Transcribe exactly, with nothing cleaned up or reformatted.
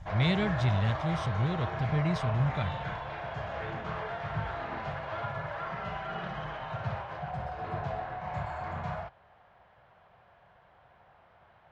मेरठ जिल्ह्यातल्यो सगळ्यो रक्तपेढी सोदून काड.